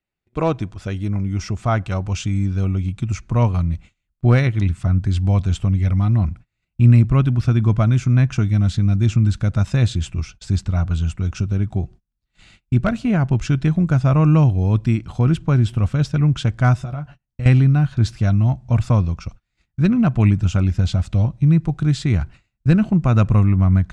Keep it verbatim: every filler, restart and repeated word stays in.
Οι πρώτοι που θα γίνουν Ιουσουφάκια όπως οι ιδεολογικοί τους πρόγονοι που έγλυφαν τις μπότες των Γερμανών. Είναι οι πρώτοι που θα την κοπανίσουν έξω για να συναντήσουν τις καταθέσεις τους στις τράπεζες του εξωτερικού. Υπάρχει η άποψη ότι έχουν καθαρό λόγο, ότι χωρίς περιστροφές θέλουν ξεκάθαρα Έλληνα, χριστιανό, ορθόδοξο. Δεν είναι απολύτως αληθές αυτό, είναι υποκρισία. Δεν έχουν πάντα πρόβλημα με